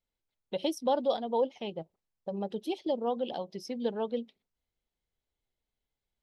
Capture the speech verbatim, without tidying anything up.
بحيث برضو انا بقول حاجة، طب ما تتيح للراجل او تسيب للراجل